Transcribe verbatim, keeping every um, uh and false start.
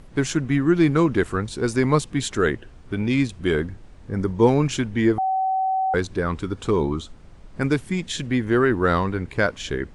There should be really no difference, as they must be straight, the knees big, and the bone should be of size down to the toes, and the feet should be very round and cat-shaped.